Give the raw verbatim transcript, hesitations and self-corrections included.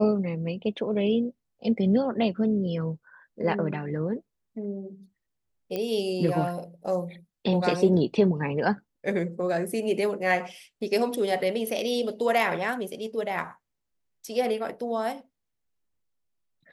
Ừ, này mấy cái chỗ đấy em thấy nước nó đẹp hơn nhiều là ở Ừ. đảo lớn. Ừ. Thế thì Được rồi, ờ, ờ, cố em sẽ xin gắng. nghỉ thêm một ngày nữa. Ừ, cố gắng xin nghỉ thêm một ngày. Thì cái hôm chủ nhật đấy mình sẽ đi một tour đảo nhá, mình sẽ đi tour đảo. Chị nghĩ là đi gọi tour ấy.